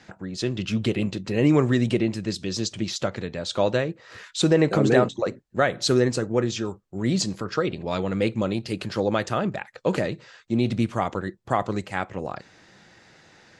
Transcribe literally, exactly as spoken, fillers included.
reason? Did you get into, did anyone really get into this business to be stuck at a desk all day? So then it comes down to like, right. So then it's like, what is your reason for trading? Well, I want to make money, take control of my time back. Okay. You need to be properly, properly capitalized.